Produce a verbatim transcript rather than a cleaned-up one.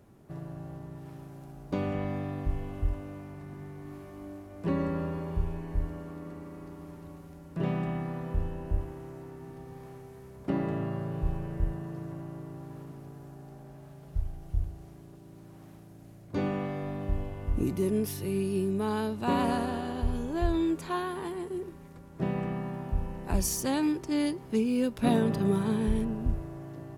You didn't see my Valentine. I sent it via pantomime.